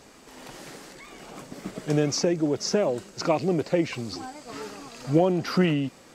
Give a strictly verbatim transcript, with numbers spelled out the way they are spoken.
And then Sego itself has got limitations. One tree